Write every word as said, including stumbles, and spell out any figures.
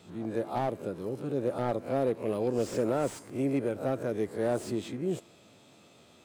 din de artă, de opere de artare, până la urmă se nasc din libertatea de creație și din